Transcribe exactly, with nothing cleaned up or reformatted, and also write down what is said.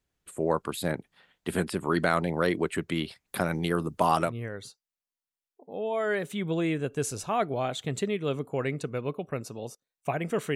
four percent defensive rebounding rate, which would be kind of near the bottom. Years. Or if you believe that this is hogwash, continue to live according to biblical principles, fighting for freedom